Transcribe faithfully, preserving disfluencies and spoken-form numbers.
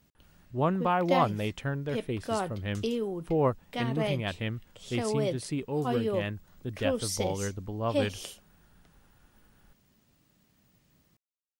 One by one they turned their faces from him, for, in looking at him, they seemed to see over again the death of Balder the Beloved.